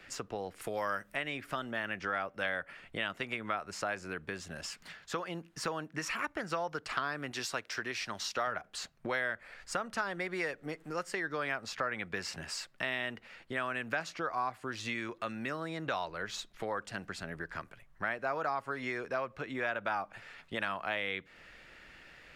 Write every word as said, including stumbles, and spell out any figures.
Principle for any fund manager out there, you know, thinking about the size of their business. So in so in, this happens all the time in just like traditional startups, where sometime maybe a, let's say you're going out and starting a business, and you know an investor offers you a million dollars for ten percent of your company, right? That would offer you, that would put you at about, you know, a